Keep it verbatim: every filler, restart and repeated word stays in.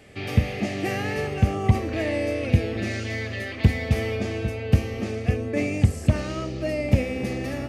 And be something